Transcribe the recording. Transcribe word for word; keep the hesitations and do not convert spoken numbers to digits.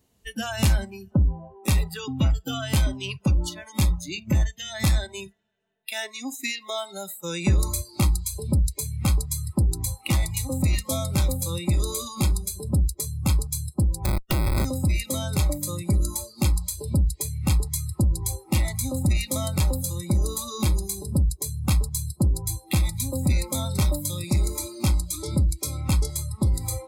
जो पर्दायानी पुछण जी करदायानी Can you feel my love for you? Can you feel my love for you? Can you feel my love for you? Can you feel my love for you? Can you feel my love for you?